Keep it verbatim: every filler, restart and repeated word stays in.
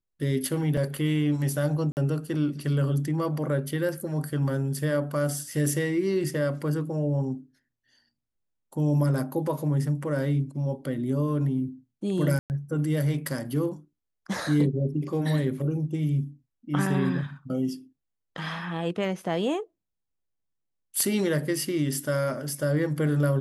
De hecho, mira que me estaban contando que, el- que las últimas borracheras como que el man se ha, pas- se ha cedido y se ha puesto como, como mala copa, como dicen por ahí, como peleón y por ahí Sí. estos días se cayó y llegó así como de frente y, y se vino Ah, a la vez. ay, pero está bien. Sí, mira que sí, está, está bien, pero la